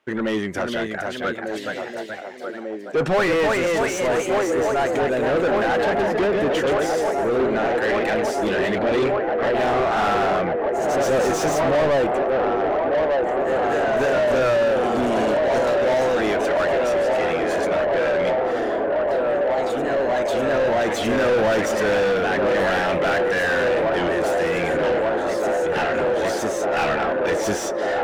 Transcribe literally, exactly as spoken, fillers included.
An amazing touchdown. The point is, it's not good. I know the matchup is good. Detroit's really not great against, you know, anybody right now. Um, so it's just more like the the the quality of targets he's getting is just not good. I mean, Gino likes Gino likes Gino likes to go around back there and do his thing, and I don't know. It's just I don't know. It's just.